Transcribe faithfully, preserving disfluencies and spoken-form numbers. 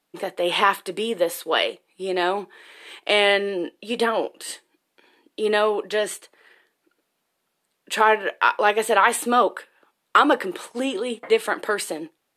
that they have to be this way, you know, and you don't, you know, just try to, like I said, I smoke. I'm a completely different person